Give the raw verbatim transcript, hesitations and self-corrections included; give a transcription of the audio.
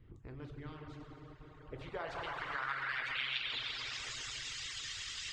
And let's be honest, if you guys can't figure out how to